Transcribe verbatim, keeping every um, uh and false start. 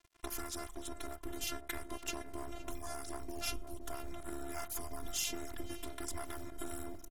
A felzárkózó településekkel kapcsolatban Dunaházából, Subótán, Ágfalván és Lubitok, ez már nem